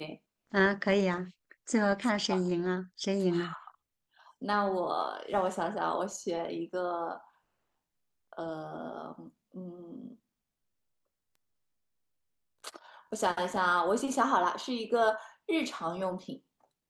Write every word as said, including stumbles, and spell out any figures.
啊，可以啊，最后看谁赢啊？谁赢啊？那我让我想想，我选一个，呃，嗯，我想一想啊，我已经想好了，是一个日常用品。